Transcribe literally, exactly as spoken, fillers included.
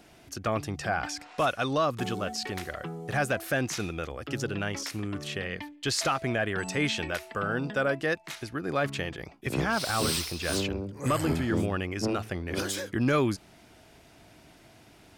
It's a daunting task, but I love the Gillette Skin Guard. It has that fence in the middle. It gives it a nice, smooth shave. Just stopping that irritation, that burn that I get, is really life-changing. If you have allergy congestion, muddling through your morning is nothing new. Your nose